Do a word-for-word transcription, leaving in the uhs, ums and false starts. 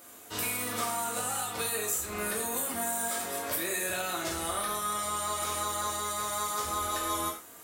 तेरा नाम